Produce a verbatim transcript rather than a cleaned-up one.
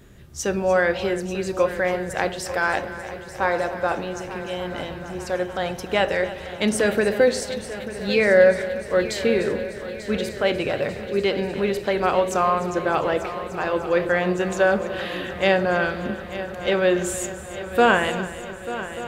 some more of his musical friends, I just got fired up about music again, and we started playing together. And so for the first year or two, we just played together. We didn't, we just played my old songs about like my old boyfriends and stuff. And um, it was fun.